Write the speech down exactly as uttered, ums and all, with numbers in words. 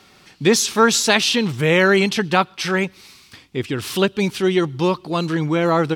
This first session, very introductory. If you're flipping through your book, wondering where are the